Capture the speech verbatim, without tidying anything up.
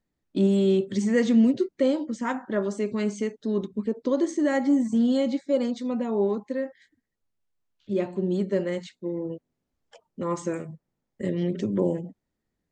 E precisa de muito tempo, sabe, para você conhecer tudo, porque toda cidadezinha é diferente uma da outra. E a comida, né, tipo, nossa, é muito bom.